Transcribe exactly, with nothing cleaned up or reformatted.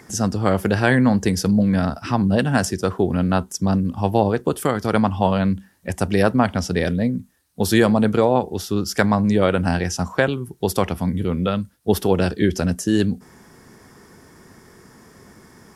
Intressant att höra, för det här är någonting som många hamnar i den här situationen, att man har varit på ett företag där man har en etablerad marknadsavdelning och så gör man det bra och så ska man göra den här resan själv och starta från grunden och stå där utan ett team.